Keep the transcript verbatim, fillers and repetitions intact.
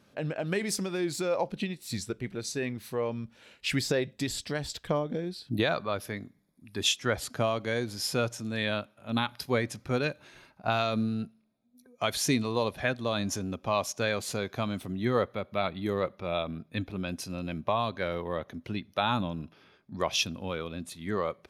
And, and maybe some of those uh, opportunities that people are seeing from, should we say, distressed cargoes? Yeah, I think distressed cargoes is certainly a, an apt way to put it. Um, I've seen a lot of headlines in the past day or so coming from Europe about Europe um, implementing an embargo or a complete ban on Russian oil into Europe.